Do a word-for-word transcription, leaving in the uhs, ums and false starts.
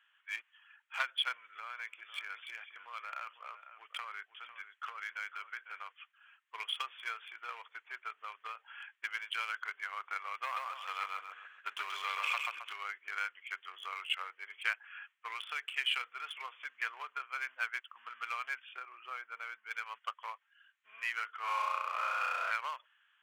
هرچند لایەنێکی سیاسی احتمالە ئەم وتاری توندی کاری نایدا بێتەناف پرۆسا سیاسیدا وەختی تێتە ناودا دەبینی جارێکە دیهاتە لادان مەسەلەن دو هزار و هەفت دووەگیرە که دو هزار و چواردەی که پرۆسا کێشا درست ڕاستی گەلوا دەڤەرین ئەوێت کو ململانێ سەر و زای دەنەوێت بێنێ منطقە نیوەکە عێراق